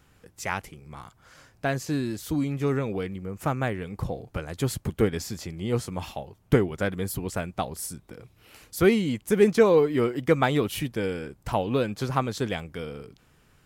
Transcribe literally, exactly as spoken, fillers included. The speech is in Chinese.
家庭嘛。但是素英就认为你们贩卖人口本来就是不对的事情，你有什么好对我在这边说三道四的？所以这边就有一个蛮有趣的讨论，就是他们是两个